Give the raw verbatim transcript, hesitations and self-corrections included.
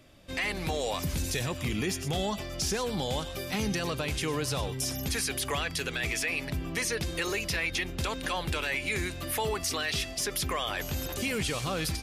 and more to help you list more, sell more and elevate your results. To subscribe to the magazine, visit eliteagent.com.au forward slash subscribe. Here is your host,